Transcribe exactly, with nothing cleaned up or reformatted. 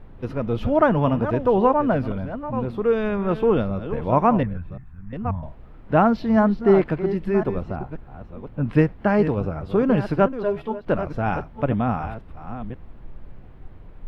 ですから将来の方なんか絶対収まらないですよね。でそれはそうじゃなくて分かんないんですよ。で安心安定確実とかさ、絶対とかさ、そういうのにすがっちゃう人ってのはさ、やっぱりまあ